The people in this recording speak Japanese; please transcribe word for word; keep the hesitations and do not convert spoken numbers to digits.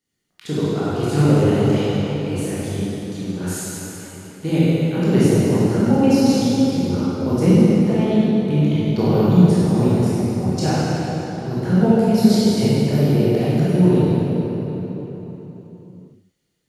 ちょっと、あの、結論が出ないので、え、先に行きます。で、あとですね、この多項目組織っていうのは、こう全体で見ると、ま、人数が多いんですけども、じゃあ、この多項形組織全体で誰が多いの